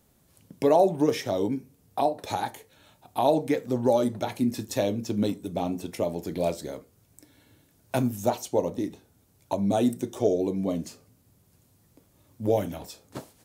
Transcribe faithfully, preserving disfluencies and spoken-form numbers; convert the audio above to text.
But I'll rush home, I'll pack, I'll get the ride back into town to meet the band to travel to Glasgow. And that's what I did. I made the call and went, why not?